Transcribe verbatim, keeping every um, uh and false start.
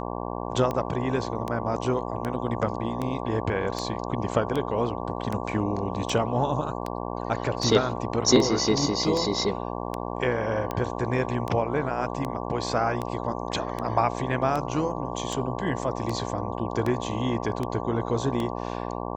già ad aprile, secondo me, maggio, almeno con i bambini li hai persi, quindi fai delle cose un pochino più, diciamo, accattivanti per sì, sì, sì, sì, sì, sì, sì. Eh, per tenerli un po' allenati, ma poi sai che quando, cioè, a fine maggio non ci sono più, infatti lì si fanno tutte le gite, tutte quelle cose lì,